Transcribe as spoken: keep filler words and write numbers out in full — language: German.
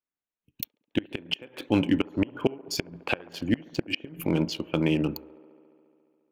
Durch den Chat und übers Mikro sind teils wüste Beschimpfungen zu vernehmen.